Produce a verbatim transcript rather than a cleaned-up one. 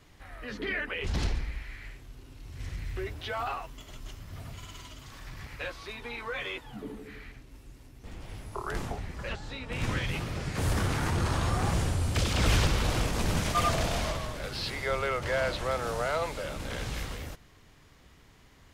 You scared me. Big job. S C V ready. Ripple. S C V ready. I see your little guys running around down there.